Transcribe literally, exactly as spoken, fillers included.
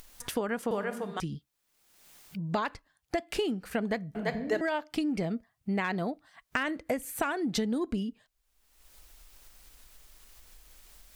for reformity. But the king from the Debra kingdom, Nano, and his son Janubi